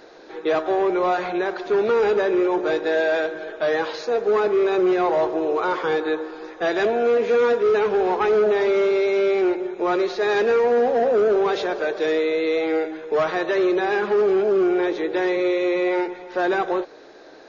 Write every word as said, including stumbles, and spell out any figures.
يقول أهلكت مالا لبدا أيحسب أن لم يره أحد ألم نجعل له عينين ولسانا وشفتين وهديناه النجدين فلقد